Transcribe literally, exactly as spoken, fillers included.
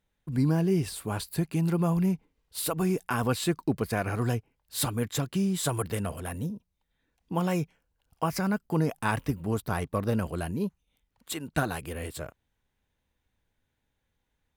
बिमाले स्वास्थ्य केन्द्रमा हुने सबै आवश्यक उपचारहरूलाई समेट्छ कि समेट्दैन होला नि? मलाई अचानक कुनै आर्थिक बोझ त आइपर्दैन होला नि? चिन्ता लागिरहेछ।